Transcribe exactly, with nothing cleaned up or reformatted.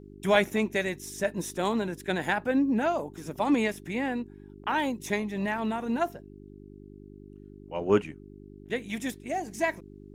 Do I think that it's set in stone that it's going to happen? No, because if I'm E S P N, I ain't changing now, not a nothing. Why would you? Yeah, you just, yes, exactly.